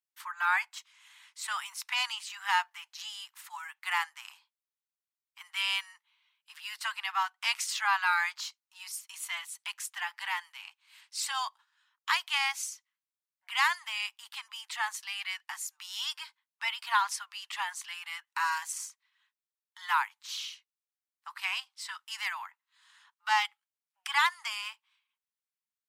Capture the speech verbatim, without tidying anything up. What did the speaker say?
for large. So in Spanish, you have the G for grande. And then if you're talking about extra large, you, it says extra grande. So I guess grande, it can be translated as big, but it can also be translated as large. Okay? So either or. But grande